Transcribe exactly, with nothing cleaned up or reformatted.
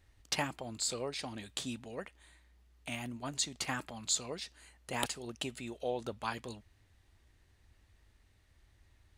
tap on search on your keyboard, and once you tap on search, that will give you all the Bible